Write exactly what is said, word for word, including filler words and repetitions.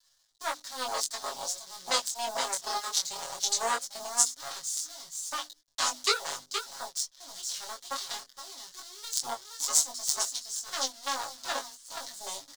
That kind of stuff makes me want to urge to urge towards and express. But I do, I do not. We cannot be happy. Listen, listen to such. I know, I think of me.